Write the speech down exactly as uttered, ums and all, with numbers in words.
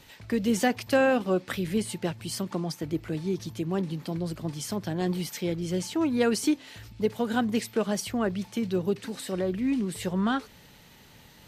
que des acteurs privés superpuissants commencent à déployer et qui témoignent d'une tendance grandissante à l'industrialisation. Il y a aussi des programmes d'exploration habitée de retour sur la Lune ou sur Mars.